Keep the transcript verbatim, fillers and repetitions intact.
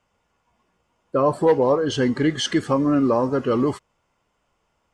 Davor war es ein Kriegsgefangenenlager der Luftwaffe.